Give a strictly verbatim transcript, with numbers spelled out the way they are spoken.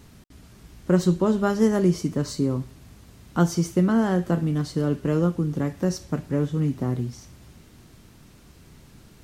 Pressupost base de licitació: el sistema de determinació del preu de contractes per preus unitaris.